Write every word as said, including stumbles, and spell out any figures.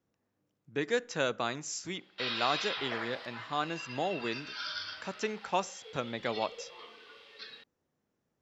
Bigger turbines sweep a larger area and harness more wind, cutting costs per megawatt.